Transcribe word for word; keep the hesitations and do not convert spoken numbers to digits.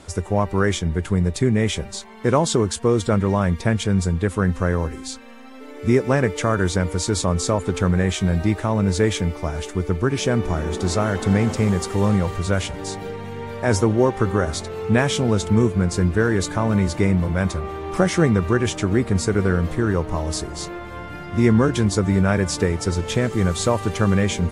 the cooperation between the two nations, it also exposed underlying tensions and differing priorities. The Atlantic Charter's emphasis on self-determination and decolonization clashed with the British Empire's desire to maintain its colonial possessions. As the war progressed, nationalist movements in various colonies gained momentum, pressuring the British to reconsider their imperial policies. The emergence of the United States as a champion of self-determination